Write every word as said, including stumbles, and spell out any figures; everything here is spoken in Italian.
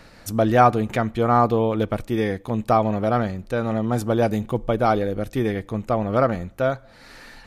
sbagliato in campionato le partite che contavano veramente, non ha mai sbagliato in Coppa Italia le partite che contavano veramente,